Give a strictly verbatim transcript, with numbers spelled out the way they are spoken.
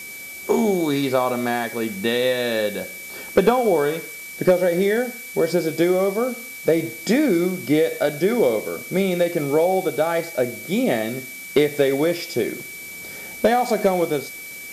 Ooh, he's automatically dead. But don't worry, because right here, where it says a do-over, they do get a do-over, meaning they can roll the dice again if they wish to. They also come with this